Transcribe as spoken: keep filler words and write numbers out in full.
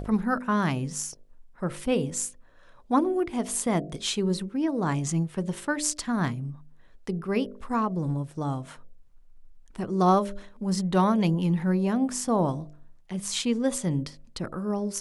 From her eyes, her face, one would have said that she was realizing for the first time the great problem of love, that love was dawning in her young soul as she listened to Earl's